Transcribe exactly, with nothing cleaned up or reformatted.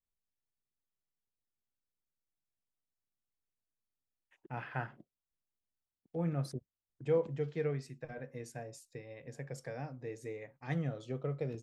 Ajá. Uy, no, sí. Yo, yo quiero visitar esa, este, esa cascada desde años. Yo creo que desde